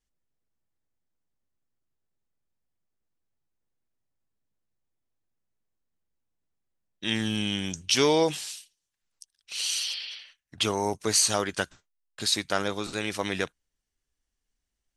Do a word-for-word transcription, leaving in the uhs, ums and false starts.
Mm, yo, yo, pues ahorita que estoy tan lejos de mi familia,